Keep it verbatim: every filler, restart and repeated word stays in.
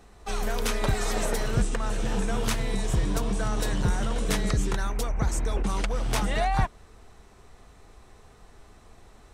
No hands, she said, look my, no hands and no dollar. I don't dance and I'm with Roscoe, I'm with Waka. Yeah.